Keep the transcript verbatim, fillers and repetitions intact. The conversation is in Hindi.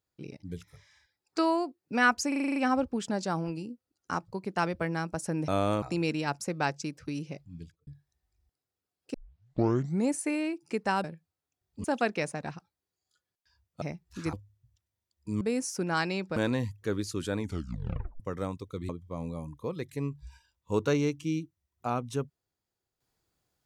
लिए। बिल्कुल। तो मैं आपसे यहाँ पर पूछना चाहूँगी, आपको किताबें पढ़ना पसंद है? इतनी मेरी आपसे बातचीत हुई है, बिल्कुल। पढ़ने से किताब सफ़र कैसा रहा है? जितने सुनाने पर मैंने कभी सोचा नहीं था पढ़ रहा हूँ तो कभी पाऊंगा उनको, लेकिन होता ये कि आप जब